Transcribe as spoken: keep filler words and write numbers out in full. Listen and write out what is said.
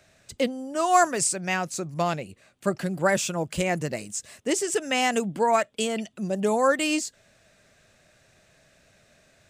enormous amounts of money for congressional candidates. This is a man who brought in minorities